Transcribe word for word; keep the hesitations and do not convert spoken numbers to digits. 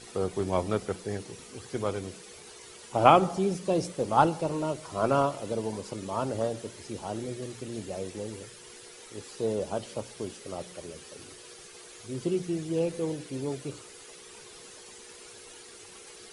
कोई मुआवनत करते हैं तो उसके बारे में? हराम चीज़ का इस्तेमाल करना, खाना, अगर वो मुसलमान हैं तो किसी हाल में भी उनके लिए जायज़ नहीं है। उससे हर शख्स को इज्तनाब करना चाहिए। दूसरी चीज़ ये है कि उन चीज़ों की